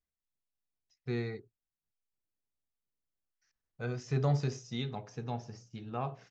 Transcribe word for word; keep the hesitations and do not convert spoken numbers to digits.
C'est euh, c'est dans ce style, donc c'est dans ce style-là.